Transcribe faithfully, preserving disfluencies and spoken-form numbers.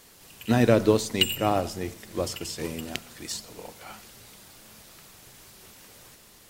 najradosniji praznik Vaskrsenja Hristovoga.